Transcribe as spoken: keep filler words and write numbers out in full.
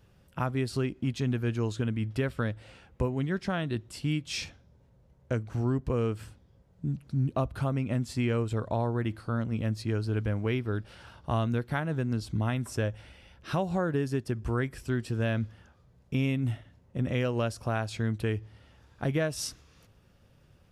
Obviously, each individual is going to be different, but when you're trying to teach a group of upcoming N C Os or already currently N C Os that have been wavered, um, they're kind of in this mindset. How hard is it to break through to them in an A L S classroom to, I guess,